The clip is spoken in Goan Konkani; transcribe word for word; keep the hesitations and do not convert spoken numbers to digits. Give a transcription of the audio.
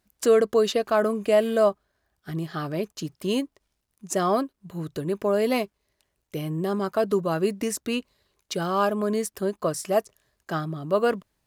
चड पयशे काडूंक गेल्लों आनी हांवें चिंतीत जावन भोंवतणी पळयलें तेन्ना म्हाका दुबावित दिसपी चार मनीस थंय कसल्याच कामाबगर